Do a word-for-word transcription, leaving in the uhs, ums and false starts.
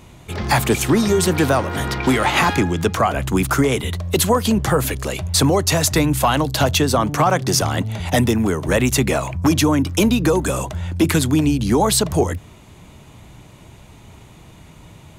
After three years of development, we are happy with the product we've created. It's working perfectly. Some more testing, final touches on product design, and then we're ready to go. We joined Indiegogo because we need your support